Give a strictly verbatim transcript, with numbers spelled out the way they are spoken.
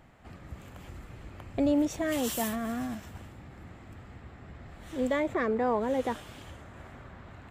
อันนี้ไม่ใช่จ้าได้สามดอกอะไรจ้ะ